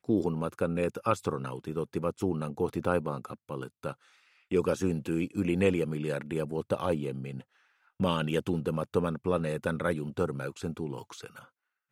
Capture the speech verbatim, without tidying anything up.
kuuhun matkanneet astronautit ottivat suunnan kohti taivaankappaletta, joka syntyi yli neljä miljardia vuotta aiemmin, maan ja tuntemattoman planeetan rajun törmäyksen tuloksena.